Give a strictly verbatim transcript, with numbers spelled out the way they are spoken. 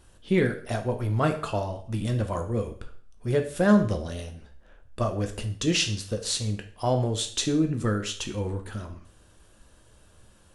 Here, at what we might call the end of our rope, we had found the land, but with conditions that seemed almost too adverse to overcome.